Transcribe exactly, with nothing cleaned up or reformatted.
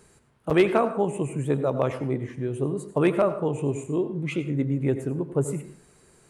Amerikan konsolosluğu üzerinden başvurmayı düşünüyorsanız, Amerikan konsolosluğu bu şekilde bir yatırımı pasif